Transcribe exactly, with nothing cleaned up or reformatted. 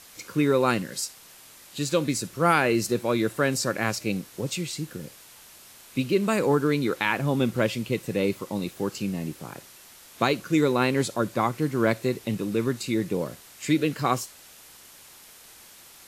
clear aligners. Just don't be surprised if all your friends start asking, what's your secret? Begin by ordering your at-home impression kit today for only fourteen ninety-five. Byte clear aligners are doctor-directed and delivered to your door. Treatment costs